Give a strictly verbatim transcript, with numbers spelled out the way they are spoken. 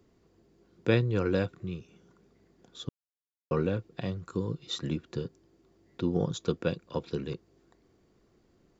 Bend your left knee so your left ankle is lifted towards the back of the leg.